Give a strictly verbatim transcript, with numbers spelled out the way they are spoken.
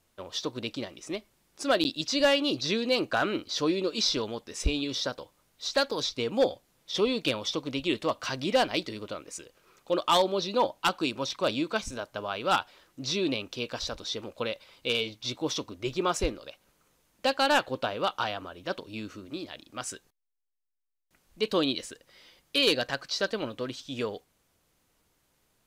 取得できないんですね。つまり一概にじゅうねんかん所有の意思を持って占有したと。したとしても、所有権を取得できるとは限らないということなんです。この青文字の悪意もしくは有過失だった場合は、じゅうねん経過したとしてもこれ、えー、自己取得できませんので。だから答えは誤りだという風になります。で、問いにです。A が宅地建物取引業